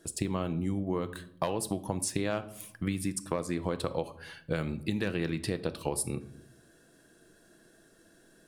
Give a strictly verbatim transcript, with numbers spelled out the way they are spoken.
das Thema New Work aus? Wo kommt es her? Wie sieht es quasi heute auch ähm, in der Realität da draußen